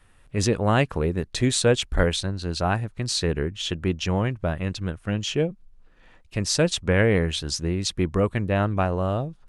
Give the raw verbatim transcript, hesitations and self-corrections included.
Is it likely that two such persons as I have considered should be joined by intimate friendship? Can such barriers as these be broken down by love?